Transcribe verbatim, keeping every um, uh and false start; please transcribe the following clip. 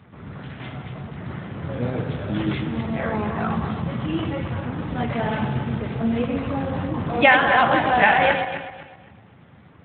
There we go. Like a, a maybe? Yeah, that was that.